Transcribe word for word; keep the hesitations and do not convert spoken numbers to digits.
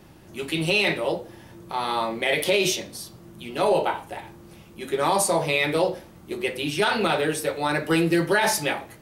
You can handle um, medications. You know about that. You can also handle, you'll get these young mothers that want to bring their breast milk.